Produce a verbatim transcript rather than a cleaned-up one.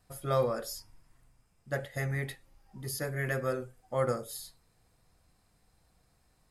flowers that emit disagreeable odors.